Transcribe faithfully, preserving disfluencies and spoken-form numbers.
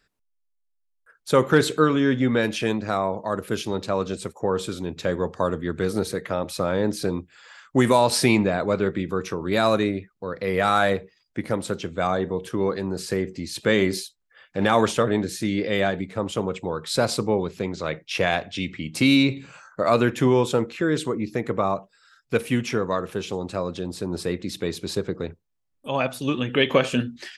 So, Chris, earlier you mentioned how artificial intelligence, of course, is an integral part of your business at CompScience. And we've all seen that, whether it be virtual reality or A I, become such a valuable tool in the safety space. And now we're starting to see A I become so much more accessible with things like Chat G P T or other tools. So I'm curious what you think about the future of artificial intelligence in the safety space specifically. Oh, absolutely. Great question.